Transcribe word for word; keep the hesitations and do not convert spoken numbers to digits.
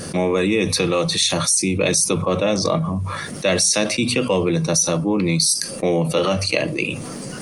جمع‌آوری اطلاعات شخصی و استفاده از آنها در سطحی که قابل تصور نیست موافقت کرده‌ایم.